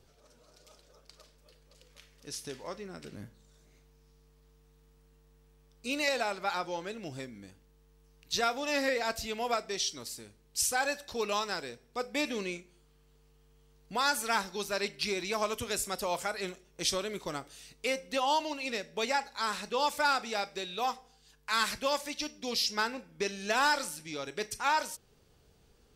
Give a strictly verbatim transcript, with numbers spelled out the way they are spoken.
استبعادی نداره. این علل و عوامل مهمه. جوون هیئتی ما باید بشناسه، سرت کلا نره، باید بدونی ما از رهگذر گریه، حالا تو قسمت آخر اشاره میکنم، ادعامون اینه باید اهداف ابی عبدالله، اهدافی که دشمنو به لرز بیاره، به طرز